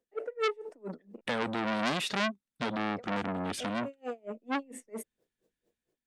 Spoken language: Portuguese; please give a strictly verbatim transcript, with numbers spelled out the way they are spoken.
Eu vejo tudo. É o do ministro? É o do primeiro-ministro, né? É, isso, esse